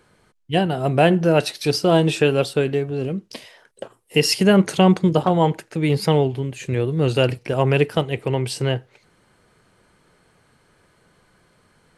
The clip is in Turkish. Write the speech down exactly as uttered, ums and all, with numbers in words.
Yani ben de açıkçası aynı şeyler söyleyebilirim. Eskiden Trump'ın daha mantıklı bir insan olduğunu düşünüyordum. Özellikle Amerikan ekonomisine